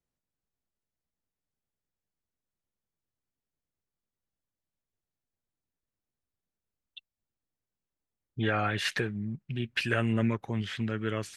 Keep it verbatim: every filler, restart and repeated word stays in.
Ya işte bir planlama konusunda biraz